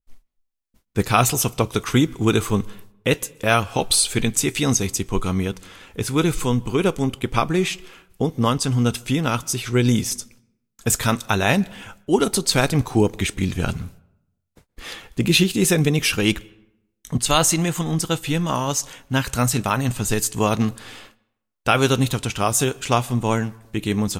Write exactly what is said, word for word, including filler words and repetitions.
The Castles of Doktor Creep wurde von Ed R. Hobbs für den C vierundsechzig programmiert. Es wurde von Bröderbund gepublished und neunzehnhundertvierundachtzig released. Es kann allein oder zu zweit im Koop gespielt werden. Die Geschichte ist ein wenig schräg. Und zwar sind wir von unserer Firma aus nach Transsilvanien versetzt worden. Da wir dort nicht auf der Straße schlafen wollen, begeben wir uns